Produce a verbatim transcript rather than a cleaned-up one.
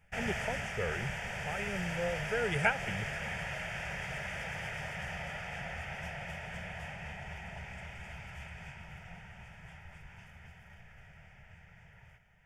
On the contrary, I am uh, very happy.